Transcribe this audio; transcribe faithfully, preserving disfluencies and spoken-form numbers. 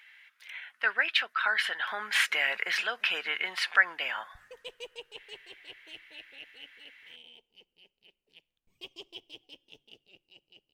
The Rachel Carson homestead is located in Springdale.